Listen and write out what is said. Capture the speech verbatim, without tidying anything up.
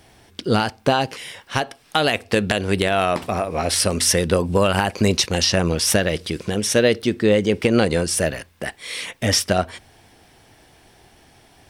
látták. Hát a legtöbben ugye a, a, a szomszédokból, hát nincs mese, most szeretjük, nem szeretjük, ő egyébként nagyon szerette ezt a